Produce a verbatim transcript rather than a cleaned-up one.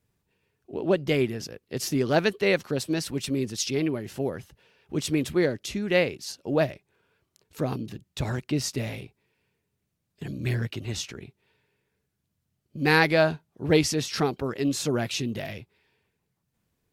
What date is it? It's the eleventh day of Christmas, which means it's January fourth, which means we are two days away from the darkest day in American history. MAGA, racist, Trumper, Insurrection Day.